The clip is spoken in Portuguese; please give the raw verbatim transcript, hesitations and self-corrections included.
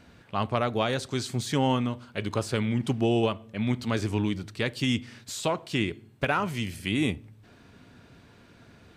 Lá no Paraguai as coisas funcionam, a educação é muito boa, é muito mais evoluída do que aqui. Só que, para viver,